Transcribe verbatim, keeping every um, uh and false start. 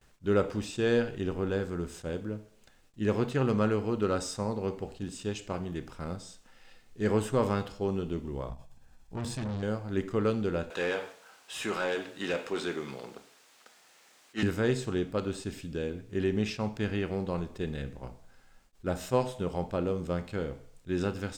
De la poussière, il relève le faible. Il retire le malheureux de la cendre pour qu'il siège parmi les princes et reçoive un trône de gloire. Ô Seigneur, les colonnes de la terre, sur elles, il a posé le monde. Il veille sur les pas de ses fidèles, et les méchants périront dans les ténèbres. La force ne rend pas l'homme vainqueur, les adversaires